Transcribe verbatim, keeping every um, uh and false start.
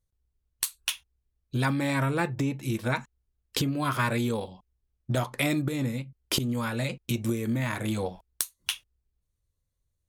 Lamera ladit ita ki mwaka aryo dok en bene kinywale I dwe me aryo.